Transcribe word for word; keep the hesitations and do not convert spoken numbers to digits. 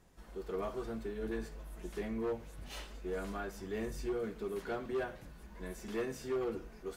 Los trabajos anteriores que tengo se llama El silencio y todo cambia. En el silencio los